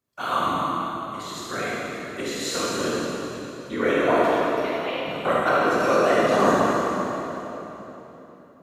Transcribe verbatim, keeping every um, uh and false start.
It's just great. It's just so good. You ready to watch it? Can't wait. All right, let's go. Thank you so much.